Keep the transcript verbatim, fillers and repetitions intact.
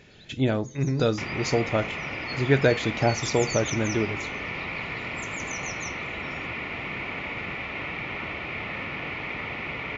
you know, mm-hmm. does the soul touch. Because if you have to actually cast the soul touch and then do it, it's...